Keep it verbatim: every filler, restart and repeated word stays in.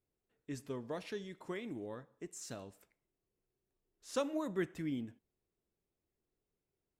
is the Russia-Ukraine war itself. Somewhere between